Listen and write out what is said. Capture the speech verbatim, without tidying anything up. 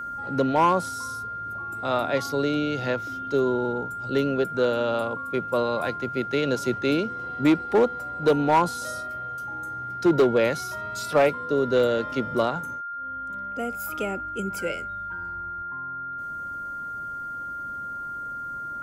The mosque uh, actually have to link with the people activity in the city. We put the mosque to the west, straight to the Qibla. Let's get into it.